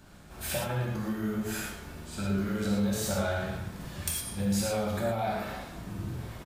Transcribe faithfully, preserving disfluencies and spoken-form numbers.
Finding a groove, so the groove's on this side. And so I've got